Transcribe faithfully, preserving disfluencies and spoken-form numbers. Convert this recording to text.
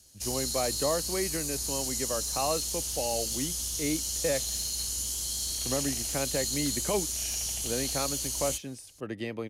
Joined by Darth Wager in this one, we give our college football week eight picks. Remember, you can contact me, the coach, with any comments and questions for the Gambling